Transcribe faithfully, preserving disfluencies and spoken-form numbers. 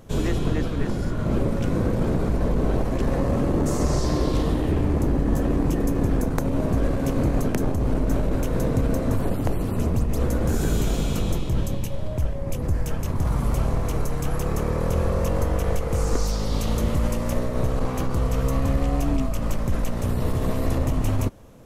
police police police